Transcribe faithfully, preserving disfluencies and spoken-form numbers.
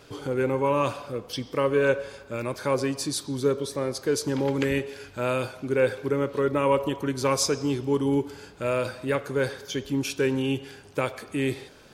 věnovala přípravě nadcházející schůze Poslanecké sněmovny, kde budeme projednávat několik zásadních bodů, jak ve třetím čtení, tak i